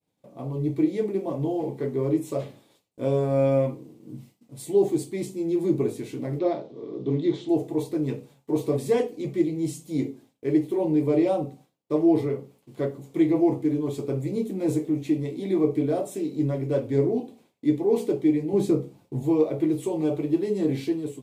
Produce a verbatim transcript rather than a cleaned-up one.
оно неприемлемо, но, как говорится, э, слов из песни не выбросишь. Иногда других слов просто нет. Просто взять и перенести электронный вариант того же, как в приговор переносят обвинительное заключение, или в апелляции иногда берут и просто переносят в апелляционное определение решение суда.